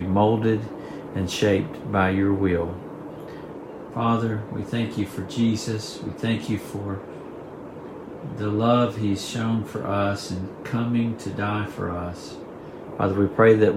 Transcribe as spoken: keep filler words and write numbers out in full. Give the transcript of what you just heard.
molded and shaped by your will. Father, we thank you for Jesus. We thank you for the love he's shown for us and coming to die for us. Father, we pray that